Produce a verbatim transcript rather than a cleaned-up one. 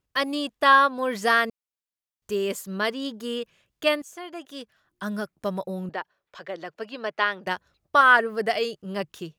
Anita ꯃꯨꯔꯖꯥꯅꯤ test ꯃꯔꯤꯒꯤ ꯀꯦꯟꯁꯔꯗꯒꯤ ꯑꯉꯛꯄ ꯃꯑꯣꯡꯗ ꯐꯒꯠꯂꯛꯄꯒꯤ ꯃꯇꯥꯡꯗ ꯄꯥꯔꯨꯕꯗ ꯑꯩ ꯉꯛꯈꯤ꯫